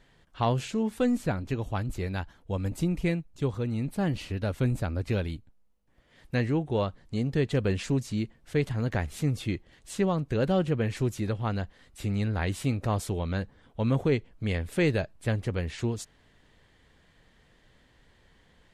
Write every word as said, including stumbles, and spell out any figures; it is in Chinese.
好书分享这个环节呢，我们今天就和您暂时的分享到这里。那如果您对这本书籍非常的感兴趣，希望得到这本书籍的话呢，请您来信告诉我们，我们会免费的将这本书